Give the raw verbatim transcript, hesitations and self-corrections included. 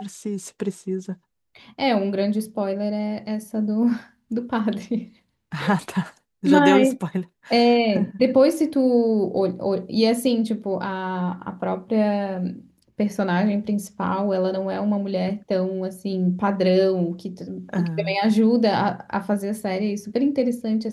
se, se precisa. É, um grande spoiler é essa do, do padre. Ah, tá. Já deu Mas, spoiler. é, depois se tu... ol- ol- E assim, tipo, a, a própria personagem principal, ela não é uma mulher tão, assim, padrão, que, tu- o que Aham. também ajuda a, a fazer a série super interessante,